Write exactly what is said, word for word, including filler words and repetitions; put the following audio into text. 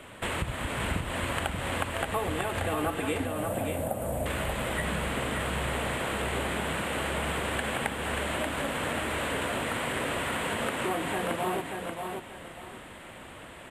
Oh, now it's going up again, going up again. Go on, turn the bottle, turn the bottle.